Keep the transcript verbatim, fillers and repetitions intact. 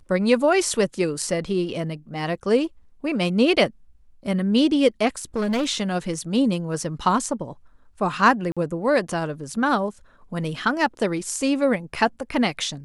"Bring your voice with you," said he enigmatically. "We may need it." An immediate explanation of his meaning was impossible, for hardly were the words out of his mouth when he hung up the receiver and cut the connection.